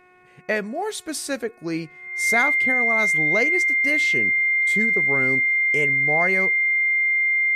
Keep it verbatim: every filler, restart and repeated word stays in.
and more specifically, South Carolina's latest addition to the room in Mario